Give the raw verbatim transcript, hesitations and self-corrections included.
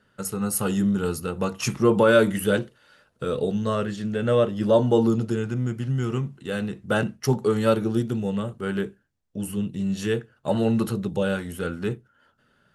Ben sana sayayım biraz da. Bak çipro baya güzel. Ee, onun haricinde ne var? Yılan balığını denedim mi bilmiyorum. Yani ben çok önyargılıydım ona. Böyle uzun, ince. Ama onun da tadı baya güzeldi.